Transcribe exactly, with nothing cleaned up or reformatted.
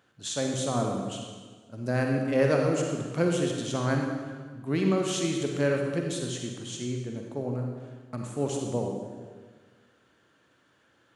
The same silence, and then, ere the host could oppose his design, Grimo seized a pair of pincers he perceived in a corner and forced the bolt.